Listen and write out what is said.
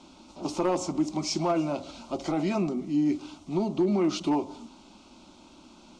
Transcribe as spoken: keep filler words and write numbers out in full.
постарался быть максимально откровенным и, ну, думаю, что